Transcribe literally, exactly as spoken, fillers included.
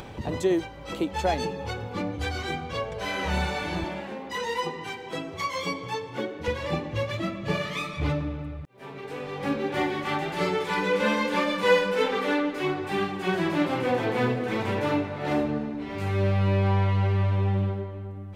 and do keep training.